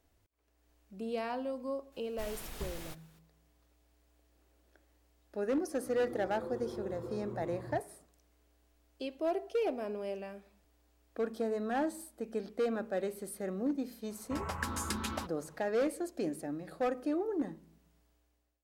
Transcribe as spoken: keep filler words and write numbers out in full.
Diálogo en la escuela. ¿Podemos hacer el trabajo de geografía en parejas? ¿Y por qué, Manuela? Porque además de que el tema parece ser muy difícil, dos cabezas piensan mejor que una.